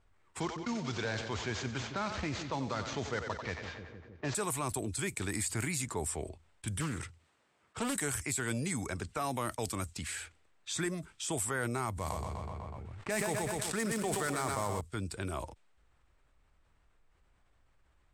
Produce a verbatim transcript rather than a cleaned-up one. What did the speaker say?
Voor uw bedrijfsprocessen bestaat geen standaard softwarepakket. En zelf laten ontwikkelen is te risicovol, te duur. Gelukkig is er een nieuw en betaalbaar alternatief. Slim software nabouwen. Kijk op slim software nabouwen punt n l.